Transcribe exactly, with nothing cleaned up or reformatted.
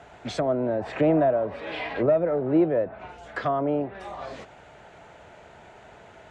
Someone uh, screamed at us, "Love it or leave it, commie."